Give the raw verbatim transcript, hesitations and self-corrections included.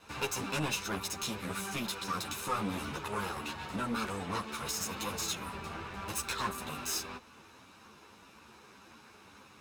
It's an inner strength to keep your feet planted firmly on the ground, no matter what presses against you. It's confidence.